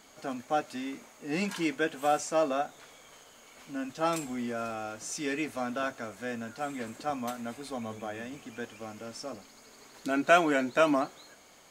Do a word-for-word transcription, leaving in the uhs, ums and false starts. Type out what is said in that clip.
Tampati inki bet vasala nantangu ya sieri vandaka ve nantangu ya ntama na kuswa mabaya inki bet vanda sala nantangu ya ntama